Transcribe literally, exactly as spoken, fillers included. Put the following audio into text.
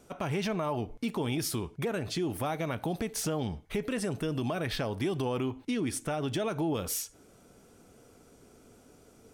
etapa regional e, com isso, garantiu vaga na competição, representando Marechal Deodoro e o estado de Alagoas.